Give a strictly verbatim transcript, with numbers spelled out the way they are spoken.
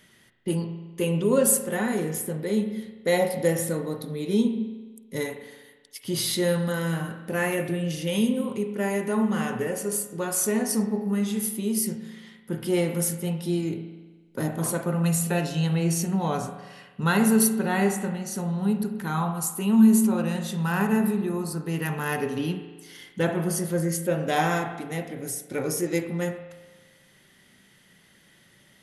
Tem, tem duas praias também, perto dessa Botumirim, é, que chama Praia do Engenho e Praia da Almada. Essas, o acesso é um pouco mais difícil, porque você tem que é, passar por uma estradinha meio sinuosa. Mas as praias também são muito calmas. Tem um restaurante maravilhoso à beira-mar ali. Dá para você fazer stand-up, né? Para você, para você ver como é